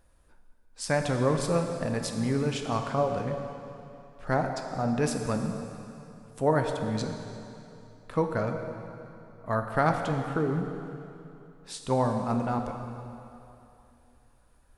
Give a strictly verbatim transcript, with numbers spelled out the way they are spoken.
Santa Rosa and its mulish alcalde, Pratt Undisciplined, Forest Music, Coca, Our Craft and Crew, Storm on the Napa.